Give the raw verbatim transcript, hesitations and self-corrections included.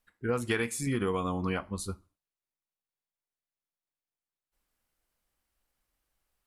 Biraz gereksiz geliyor bana onu yapması.